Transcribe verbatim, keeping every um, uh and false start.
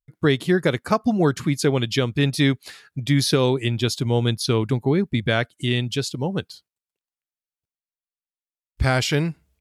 break here. Got a couple more tweets I want to jump into. Do so in just a moment. So don't go away. We'll be back in just a moment. Passion,